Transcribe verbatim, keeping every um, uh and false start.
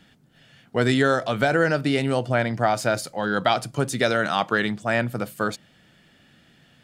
Whether you're a veteran of the annual planning process or you're about to put together an operating plan for the first